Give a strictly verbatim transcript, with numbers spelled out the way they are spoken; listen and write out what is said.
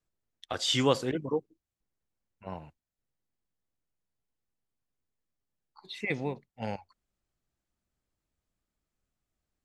아, 지웠어, 일부러? 어. 그치, 뭐, 어.